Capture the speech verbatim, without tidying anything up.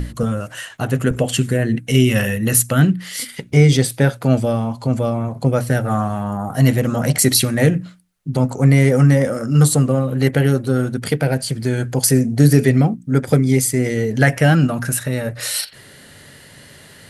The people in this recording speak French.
euh, avec le Portugal et euh, l'Espagne. Et j'espère qu'on va, qu'on va, qu'on va faire un, un événement exceptionnel. Donc, on est, on est, euh, nous sommes dans les périodes de, de préparatifs de, pour ces deux événements. Le premier, c'est la CAN, donc ce serait